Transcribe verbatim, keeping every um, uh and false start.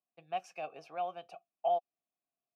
in Mexico is relevant to all